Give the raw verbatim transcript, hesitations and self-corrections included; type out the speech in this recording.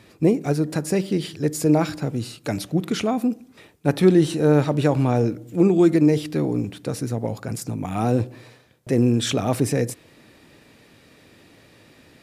Nee, also tatsächlich, letzte Nacht habe ich ganz gut geschlafen. Natürlich äh, habe ich auch mal unruhige Nächte und das ist aber auch ganz normal, denn Schlaf ist ja jetzt